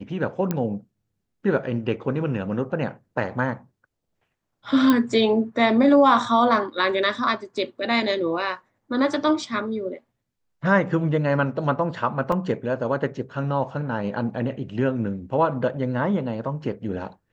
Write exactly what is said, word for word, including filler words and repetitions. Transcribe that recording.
พี่แบบโคตรงงพี่แบบไอเด็กคนนี้มันเหนือมนุษย์ปะเนี่ยแปลกมากฮ่าจริงแต่ไม่รู้ว่าเขาหลังหลังจากนั้นเขาอาจจะเจ็บก็ได้นะหนูว่ามันน่าจะต้องช้ำอยู่เนี่ยใช่คือมันยังไงมันมันต้องช้ำมันต้องเจ็บแล้วแต่ว่าจะเจ็บข้างนอกข้างในอันอันเนี้ยอีกเรื่องหนึ่งเพราะว่ายังไงยังไงก็ต้องเจ็บอยู่แล้ว